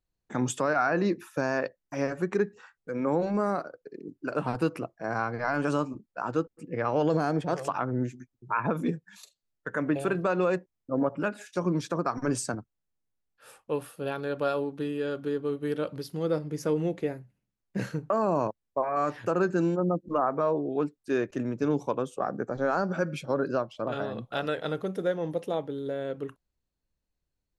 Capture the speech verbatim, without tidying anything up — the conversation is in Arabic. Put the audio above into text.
كان مستواي عالي. فهي فكره ان هما، لا هتطلع يا جدعان، مش عايز اطلع، هتطلع يا جدعان والله ما مش اه. هطلع، مش مش عافيه. فكان اه. بيتفرض بقى اللي هو ايه، لو ما طلعتش مش هتاخد مش هتاخد اعمال السنه. اوف، يعني بقى بي بي بي بي باسمه ده بيساوموك يعني. اه، فاضطريت ان انا اطلع بقى، وقلت كلمتين وخلاص وعديت، عشان انا ما بحبش حوار الاذاعه بصراحه يعني. اه، انا انا كنت دايما بطلع بال